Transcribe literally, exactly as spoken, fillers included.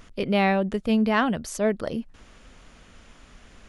It narrowed the thing down absurdly.